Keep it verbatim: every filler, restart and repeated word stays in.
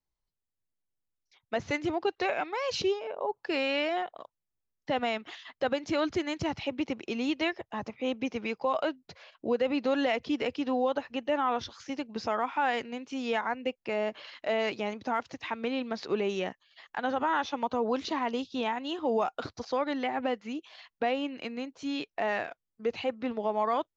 بس انتي ممكن ت... ماشي. اوكي. تمام. طب انتي قلتي ان انتي هتحبي تبقي ليدر، هتحبي تبقي قائد، وده بيدل اكيد اكيد وواضح جدا على شخصيتك بصراحة ان انتي عندك آه، آه، يعني بتعرفي تتحملي المسؤولية. انا طبعا عشان ما اطولش عليكي، يعني هو اختصار اللعبة دي باين ان انتي آه، بتحبي المغامرات،